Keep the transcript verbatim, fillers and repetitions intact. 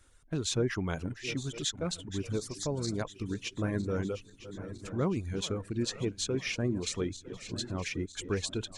As a social matter, she was disgusted with her for following up the rich landowner, throwing herself at his head so shamelessly, was how she expressed it.